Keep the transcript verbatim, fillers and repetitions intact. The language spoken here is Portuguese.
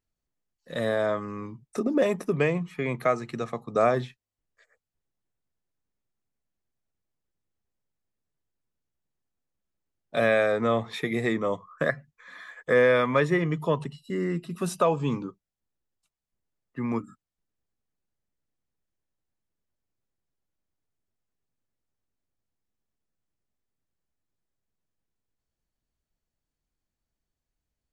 É, tudo bem, tudo bem. Cheguei em casa aqui da faculdade. É, não, cheguei aí não. É, mas e aí, me conta, o que, que, que que você está ouvindo de música?